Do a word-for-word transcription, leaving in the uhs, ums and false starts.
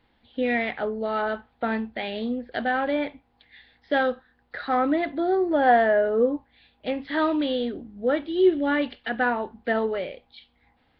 hearing a lot of fun things about it. So comment below and tell me, what do you like about Bell Witch?